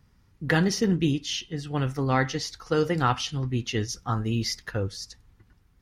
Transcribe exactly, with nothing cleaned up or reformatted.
Gunnison Beach is one of the largest clothing-optional beaches on the East Coast.